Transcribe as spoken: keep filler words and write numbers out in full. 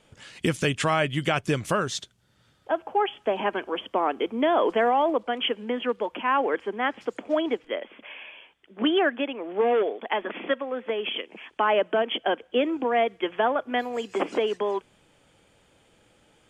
if they tried, you got them first. Of course they haven't responded. No, they're all a bunch of miserable cowards, and that's the point of this. We are getting rolled as a civilization by a bunch of inbred, developmentally disabled